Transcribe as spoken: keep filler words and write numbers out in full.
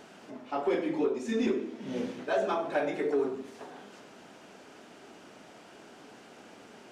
Hakuepi kodi, si ndio? Lazima kutandike kodi.